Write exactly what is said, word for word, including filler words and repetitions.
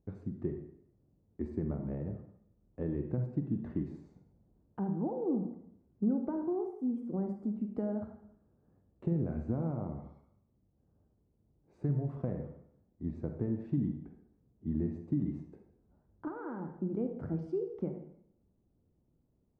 Cité. Et c'est ma mère, elle est institutrice. Ah bon? Nos parents aussi sont instituteurs. Quel hasard! C'est mon frère, il s'appelle Philippe, il est styliste. Ah, il est très chic.